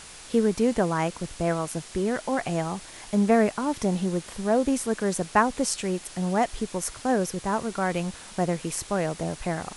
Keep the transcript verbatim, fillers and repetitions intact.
He would do the like with barrels of beer or ale, and very often he would throw these liquors about the streets and wet people's clothes without regarding whether he spoiled their apparel.